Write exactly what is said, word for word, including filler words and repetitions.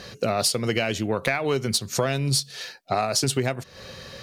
uh, some of the guys you work out with and some friends. Uh, since we have a